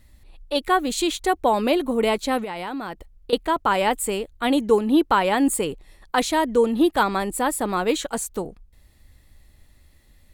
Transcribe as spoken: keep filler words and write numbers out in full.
एका विशिष्ट पॉमेल घोड्याच्या व्यायामात एका पायाचे आणि दोन्ही पायांचे अशा दोन्ही कामांचा समावेश असतो.